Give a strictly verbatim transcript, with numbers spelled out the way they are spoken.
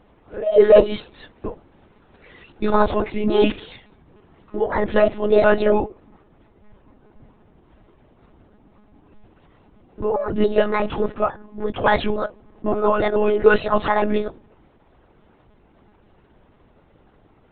Réaliste. Bon. Il rentre en clinique. Pour un plaque pour des radios. Bon, un deuxième, il trouve pas. Au bout de trois jours. Bon, on a dans les gosses, il rentre à la maison.